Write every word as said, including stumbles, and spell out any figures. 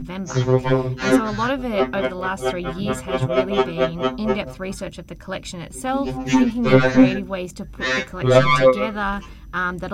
November. So a lot of it over the last three years has really been in-depth research of the collection itself, thinking of creative ways to put the collection together um, that